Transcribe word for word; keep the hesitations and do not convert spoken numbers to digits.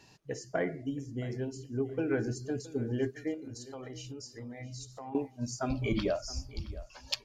Despite these measures, local resistance to military installations remained strong in some areas.